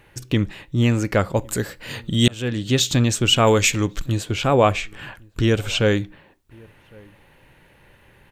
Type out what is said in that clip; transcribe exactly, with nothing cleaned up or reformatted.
wszystkim językach obcych. Jeżeli jeszcze nie słyszałeś lub nie słyszałaś pierwszej